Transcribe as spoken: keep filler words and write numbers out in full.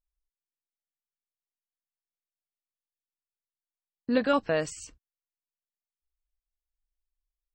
Logopus.